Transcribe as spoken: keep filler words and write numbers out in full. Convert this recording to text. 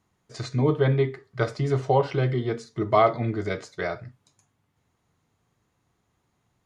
Es ist notwendig, dass diese Vorschläge jetzt global umgesetzt werden.